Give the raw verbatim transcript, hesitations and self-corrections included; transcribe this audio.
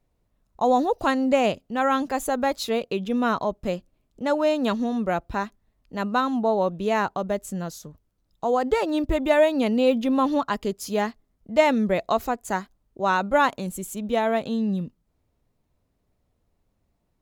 Ɔwɔ ho kwan dɛ n'ara ankasa bɛkyerɛ adwuma a ɔpɛ na wanya ho mbra pa na bammɔ wɔ bea a ɔbɛtena so. Ɔwɔ dɛ nyimpa biara nya n'edwuma ho akatua dɛ mbrɛ ɔfata wɔ aber a nsisi biara nnyim.